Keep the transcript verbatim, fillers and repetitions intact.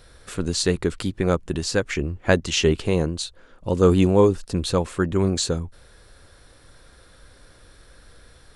for the sake of keeping up the deception, had to shake hands, although he loathed himself for doing so.